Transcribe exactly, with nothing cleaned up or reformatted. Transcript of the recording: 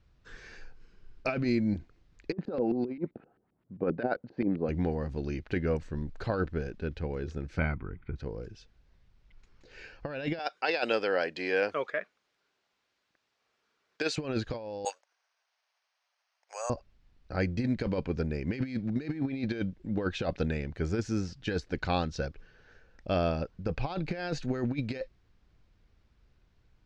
I mean, it's a leap, but that seems like more of a leap to go from carpet to toys than fabric to toys. All right, I got I got another idea. Okay. This one is called, well, I didn't come up with a name. Maybe maybe we need to workshop the name, because this is just the concept. Uh, the podcast where we get